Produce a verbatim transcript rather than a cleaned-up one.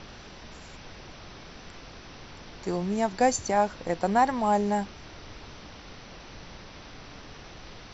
Ты у меня в гостях, это нормально.